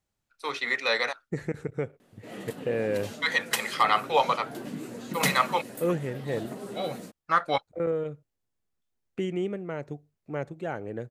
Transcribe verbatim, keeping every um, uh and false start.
สู้ชีวิตเลยก็ได้เออก็เห็นเห็นข่าวน้ำท่วมป่ะครับช่วงนี้น้ำท่วมเออเห็นเห็นโอ้น่ากลัวเออปีนี้มันมาทุกมาทุกอย่างเลยนะ